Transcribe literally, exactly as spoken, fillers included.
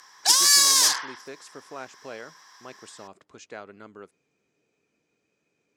Additional monthly fix for Flash Player. Microsoft pushed out a number of